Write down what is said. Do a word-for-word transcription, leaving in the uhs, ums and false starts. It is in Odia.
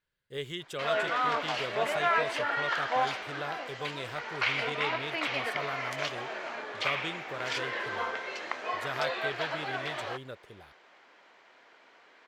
ଏହି ଚଳଚ୍ଚିତ୍ରଟି ବ୍ୟବସାୟିକ ସଫଳତା ପାଇଥିଲା ଏବଂ ଏହାକୁ ହିନ୍ଦୀରେ 'ମିର୍ଚ୍ଚ ମସାଲା' ନାମରେ ଡବିଂ କରାଯାଇଥିଲା, ଯାହା କେବେ ବି ରିଲିଜ୍ ହୋଇନଥିଲା ।